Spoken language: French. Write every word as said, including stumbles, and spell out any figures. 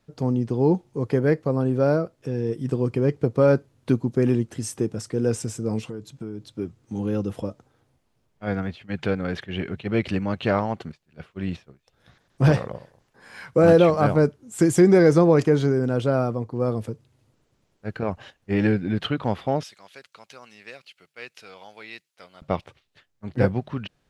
ton hydro au Québec pendant l'hiver, euh, Hydro-Québec peut pas te couper l'électricité parce que là, ça c'est dangereux. Tu peux, tu peux mourir de froid. Ouais, non, mais tu m'étonnes. Ouais, est-ce que j'ai au Québec, les moins quarante, mais c'était de la folie, ça aussi. Oh Ouais, là là. Ah, ouais, tu non, en meurs. fait, c'est c'est une des raisons pour lesquelles j'ai déménagé à Vancouver, en fait. D'accord. Et le, le truc en France, c'est qu'en fait, quand tu es en hiver, tu peux pas être euh, renvoyé de ton appart. Donc, tu as Ouais. beaucoup de gens